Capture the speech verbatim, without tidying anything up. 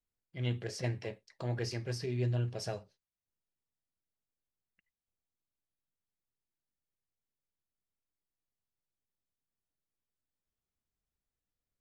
en el presente, como que siempre estoy viviendo en el pasado.